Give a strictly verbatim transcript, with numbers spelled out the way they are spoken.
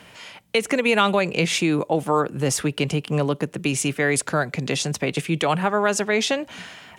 It's going to be an ongoing issue over this weekend, taking a look at the B C Ferries current conditions page. If you don't have a reservation,